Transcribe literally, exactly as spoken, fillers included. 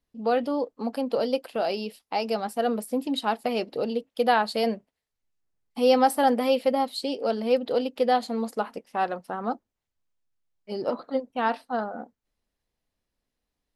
برضو ممكن تقولك رأيي في حاجة مثلا، بس انتي مش عارفة هي بتقولك كده عشان هي مثلا ده هيفيدها في شيء، ولا هي بتقولك كده عشان مصلحتك فعلا، فاهمة؟ الأخت انتي عارفة.